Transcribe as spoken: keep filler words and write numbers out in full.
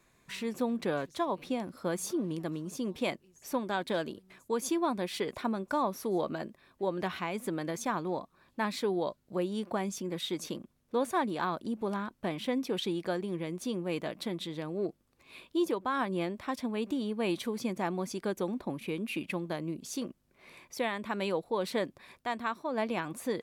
失踪者照片和姓名的明信片送到这里。我希望的是他们告诉我们我们的孩子们的下落，那是我唯一关心的事情。罗萨里奥·伊布拉本身就是一个令人敬畏的政治人物。一九八二年，她成为第一位出现在墨西哥总统选举中的女性。虽然她没有获胜，但她后来两次